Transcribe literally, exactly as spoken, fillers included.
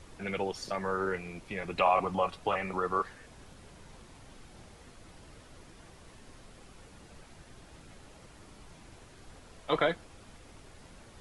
in the middle of summer, and you know the dog would love to play in the river. Okay.